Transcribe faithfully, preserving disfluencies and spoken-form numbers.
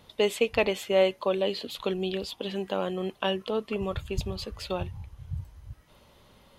Especie que carecía de cola y sus colmillos presentaban un alto dimorfismo sexual.